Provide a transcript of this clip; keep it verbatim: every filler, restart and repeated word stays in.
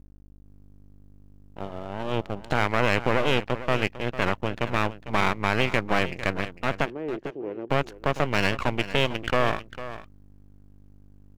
อ๋อผมถามมาหลายคนแล้วเออตอนเด็กแต่ละคนก็มามามาเล่นกันไวเหมือนกันนะเพราะเพราะเพราะสมัยนั้นคอมพิวเตอร์มันก็